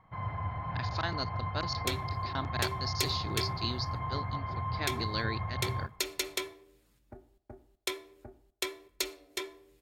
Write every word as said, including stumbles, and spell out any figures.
I find that the best way to combat this issue is to use the built-in vocabulary editor.